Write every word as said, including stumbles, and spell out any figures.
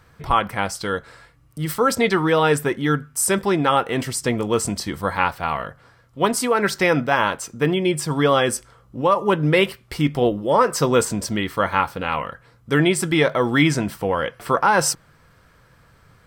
podcaster, you first need to realize that you're simply not interesting to listen to for a half hour. Once you understand that, then you need to realize what would make people want to listen to me for a half an hour. There needs to be a, a reason for it. For us,